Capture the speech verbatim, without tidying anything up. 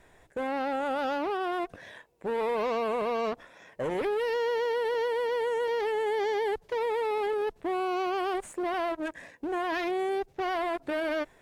Поэту послав наипада